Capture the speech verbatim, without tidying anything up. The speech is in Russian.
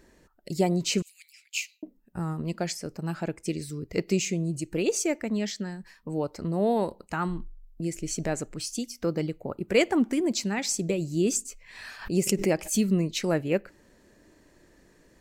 я ничего не хочу, мне кажется, вот она характеризует. Это еще не депрессия, конечно, вот, но там, если себя запустить, то далеко. И при этом ты начинаешь себя есть, если ты активный человек.